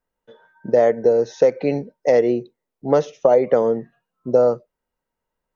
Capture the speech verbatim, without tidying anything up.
that the second Eri must fight on the